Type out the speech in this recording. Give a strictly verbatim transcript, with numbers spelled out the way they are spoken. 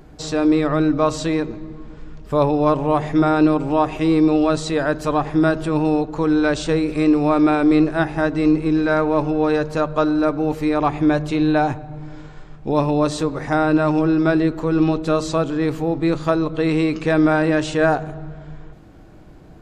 السميع البصير، فهو الرحمن الرحيم، وسعت رحمته كل شيء، وما من أحد إلا وهو يتقلب في رحمة الله، وهو سبحانه الملك المتصرف بخلقه كما يشاء.